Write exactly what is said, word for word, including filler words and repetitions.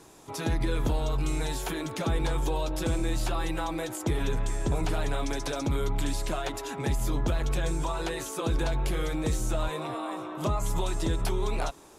geworden, ich find keine Worte, nicht einer mit Skill und keiner mit der Möglichkeit, mich zu betteln, weil ich soll der König sein. Was wollt ihr tun?